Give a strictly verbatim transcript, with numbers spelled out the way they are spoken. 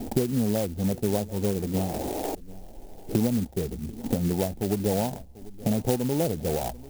straighten your legs and let the rifle go to the ground. He remonstrated, saying the rifle would go off, and I told him to let it go off.